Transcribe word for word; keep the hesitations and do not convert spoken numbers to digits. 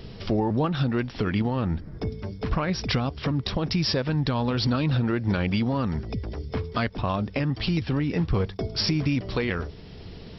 four thousand one hundred thirty-one dollars. Price drop from twenty-seven thousand nine hundred ninety-one dollars. iPod M P three input, C D player.